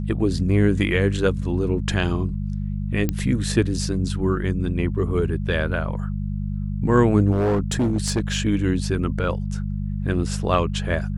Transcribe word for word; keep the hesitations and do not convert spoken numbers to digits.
It was near the edge of the little town, and few citizens were in the neighborhood at that hour. Merwin wore two six-shooters and a belt, and a slouch hat.